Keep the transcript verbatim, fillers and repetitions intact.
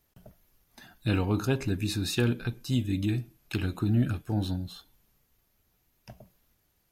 Elle regrette la vie sociale active et gaie qu'elle a connue à Penzance.